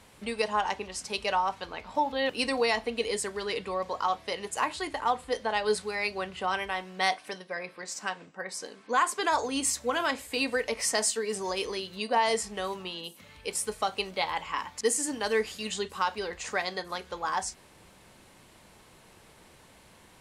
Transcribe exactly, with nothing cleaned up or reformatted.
I do get hot, I can just take it off and like hold it. Either way, I think it is a really adorable outfit, and it's actually the outfit that I was wearing when John and I met for the very first time in person. Last but not least, one of my favorite accessories lately, you guys know me, it's the fucking dad hat. This is another hugely popular trend in like the last